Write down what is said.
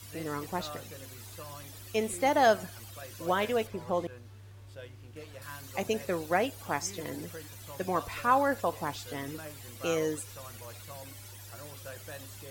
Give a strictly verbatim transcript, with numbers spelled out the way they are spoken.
being the wrong question. Instead of, why do I keep holding? I think the right question, the more powerful question is,